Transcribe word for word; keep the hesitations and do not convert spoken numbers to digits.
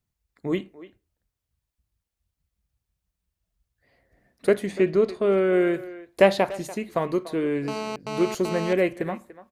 Oui. Toi, tu fais d'autres euh, tâches artistiques, enfin d'autres euh, d'autres choses manuelles avec tes mains?